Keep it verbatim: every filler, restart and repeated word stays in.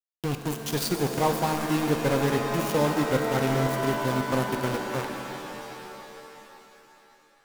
un successivo crowdfunding per avere più soldi per fare i nostri piani pratici.